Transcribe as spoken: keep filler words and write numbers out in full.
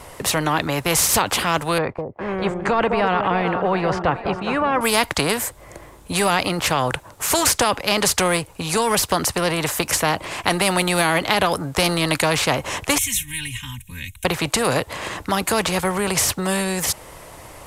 It's a nightmare. There's such hard work. You've got to be able to own all your stuff. If you are reactive, you are in child. Full stop, end of story, your responsibility to fix that. And then when you are an adult, then you negotiate. This is really hard work. But if you do it, my God, you have a really smooth